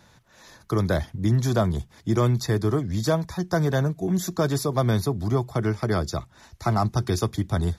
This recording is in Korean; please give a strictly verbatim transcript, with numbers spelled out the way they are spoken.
그런데 민주당이 이런 제도를 위장 탈당이라는 꼼수까지 써가면서 무력화를 하려 하자 당 안팎에서 비판이